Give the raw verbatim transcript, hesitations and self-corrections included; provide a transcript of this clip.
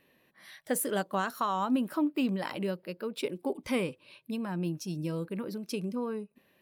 Thật sự là quá khó, mình không tìm lại được cái câu chuyện cụ thể, nhưng mà mình chỉ nhớ cái nội dung chính thôi.